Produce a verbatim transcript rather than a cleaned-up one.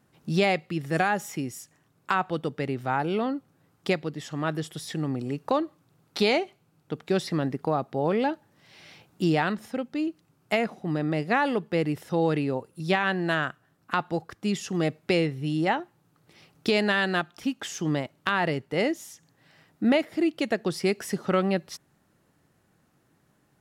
για επιδράσεις από το περιβάλλον και από τις ομάδες των συνομιλίκων και, το πιο σημαντικό από όλα, οι άνθρωποι έχουμε μεγάλο περιθώριο για να αποκτήσουμε παιδεία και να αναπτύξουμε άρετες μέχρι και τα είκοσι έξι χρόνια της.